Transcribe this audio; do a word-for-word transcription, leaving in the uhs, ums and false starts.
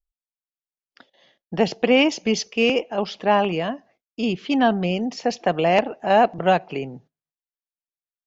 Després visqué a Austràlia i, finalment, s'ha establert a Brooklyn.